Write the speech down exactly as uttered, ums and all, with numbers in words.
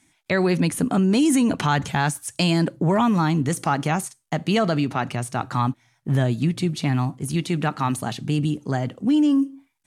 Airwave makes some amazing podcasts, and we're online, this podcast, at b l w podcast dot com. The YouTube channel is youtube dot com slash baby led weaning.